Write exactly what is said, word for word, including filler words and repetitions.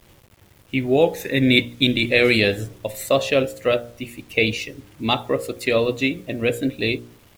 He works in the, in the areas of social stratification, macro-sociology, and recently,